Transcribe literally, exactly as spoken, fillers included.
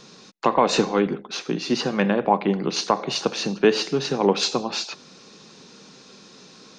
Tagasihoidlikkus või sisemine ebakindlus takistab sind vestlusi alustamast.